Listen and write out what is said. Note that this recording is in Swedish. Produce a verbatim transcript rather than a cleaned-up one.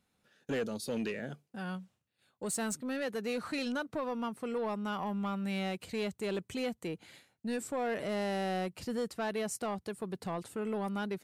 redan som det är. Ja. Och sen ska man veta, det är skillnad på vad man får låna om man är kreti eller pleti. Nu får eh, kreditvärdiga stater få betalt för att låna. Det